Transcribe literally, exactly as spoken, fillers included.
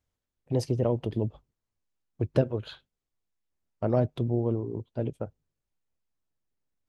في ناس كتير قوي بتطلبها. والتبغ، انواع الطبوع المختلفه.